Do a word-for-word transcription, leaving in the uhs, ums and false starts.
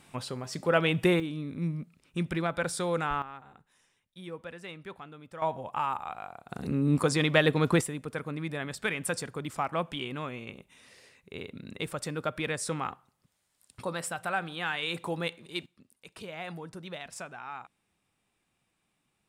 insomma, sicuramente in, in prima persona io, per esempio, quando mi trovo a, in occasioni belle come queste di poter condividere la mia esperienza, cerco di farlo a pieno e, e, e facendo capire, insomma, com'è stata la mia e come e, e che è molto diversa da